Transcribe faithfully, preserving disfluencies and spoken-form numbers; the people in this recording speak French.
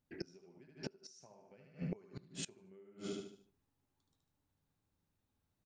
zéro huit cent vingt Bogny-sur-Meuse.